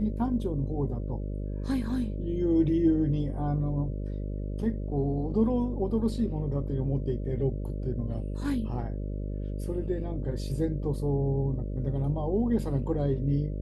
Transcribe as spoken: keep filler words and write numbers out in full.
単調の方だという理由に、はいはい、あの結構驚しいものだと思っていて、ロックっていうのが、はいはい、それでなんか自然とそうなんだから、まあ大げさなくらいに